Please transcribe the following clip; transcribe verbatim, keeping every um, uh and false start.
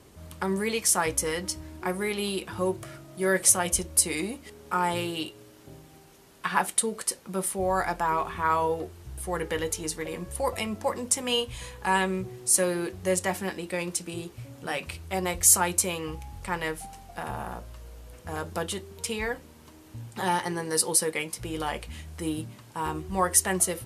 I'm really excited. I really hope you're excited too. I have talked before about how affordability is really impor important to me, um, so there's definitely going to be like an exciting kind of uh, uh, budget tier, uh, and then there's also going to be like the um, more expensive